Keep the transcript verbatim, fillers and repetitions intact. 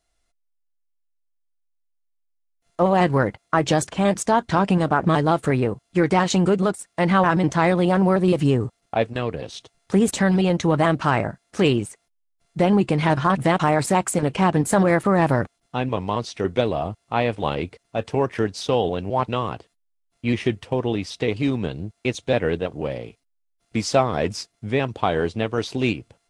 Oh Edward, I just can't stop talking about my love for you, your dashing good looks, and how I'm entirely unworthy of you. I've noticed. Please turn me into a vampire, please. Then we can have hot vampire sex in a cabin somewhere forever. I'm a monster, Bella. I have like, a tortured soul and whatnot. You should totally stay human, it's better that way. Besides, vampires never sleep.